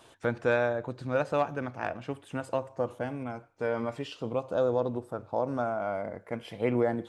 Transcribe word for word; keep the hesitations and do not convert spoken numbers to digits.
فانت كنت في مدرسه واحده، ما, تع... ما شفتش ناس اكتر، فاهم؟ ما, ت... ما فيش خبرات قوي برضه، فالحوار ما كانش حلو يعني